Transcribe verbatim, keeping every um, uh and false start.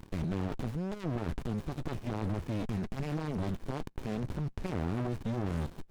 A law of no work in physical geography in any language that can compare with yours.